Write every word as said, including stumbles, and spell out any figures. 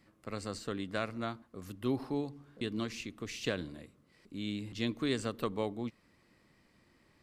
Praca solidarna w duchu jedności kościelnej. I dziękuję za to Bogu.